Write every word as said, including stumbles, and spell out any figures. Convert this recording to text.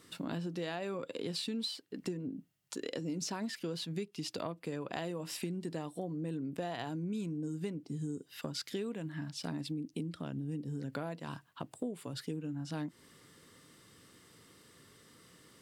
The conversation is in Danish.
Altså det er jo, jeg synes, det, altså en sangskrivers vigtigste opgave er jo at finde det der rum mellem, hvad er min nødvendighed for at skrive den her sang, altså min indre nødvendighed, der gør, at jeg har brug for at skrive den her sang.